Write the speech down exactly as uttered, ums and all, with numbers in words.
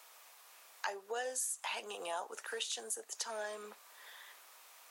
I was hanging out with Christians at the time,